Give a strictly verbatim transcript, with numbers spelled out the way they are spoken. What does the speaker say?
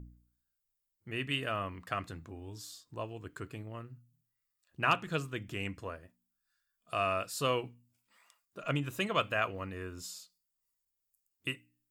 Maybe um, Compton Bulls level, the cooking one. Not because of the gameplay. Uh, so, I mean, the thing about that one is, it